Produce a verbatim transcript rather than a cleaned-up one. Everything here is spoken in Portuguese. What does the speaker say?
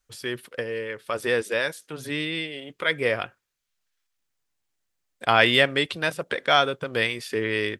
Você é, fazer exércitos e ir pra guerra. Aí é meio que nessa pegada também. Você